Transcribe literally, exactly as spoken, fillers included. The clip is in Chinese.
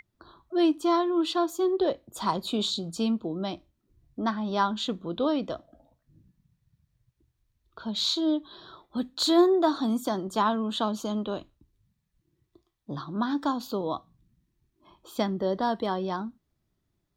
未加入少先队才去拾金不昧，那样是不对的。可是我真的很想加入少先队。狼妈告诉我，想得到表扬，